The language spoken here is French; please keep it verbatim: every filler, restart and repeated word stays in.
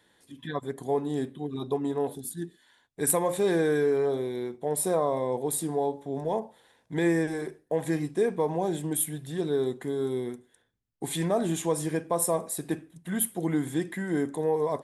discuté avec Ronnie et tout, la dominance aussi. Et ça m'a fait euh, penser à Rossi, moi, pour moi. Mais en vérité, bah, moi, je me suis dit euh, que au final, je choisirais pas ça. C'était plus pour le vécu, euh, comment,